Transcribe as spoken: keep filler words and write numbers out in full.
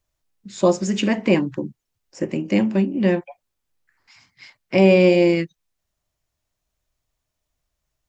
Só se você tiver tempo. Você tem tempo ainda? É,